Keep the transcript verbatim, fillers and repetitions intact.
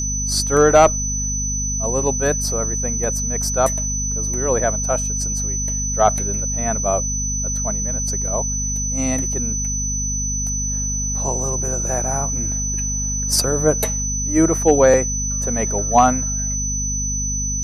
stir it up a little bit so everything gets mixed up, because we really haven't touched it since we dropped it in the pan about uh, twenty minutes ago. And you can pull a little bit of that out and serve it. Beautiful way to make a one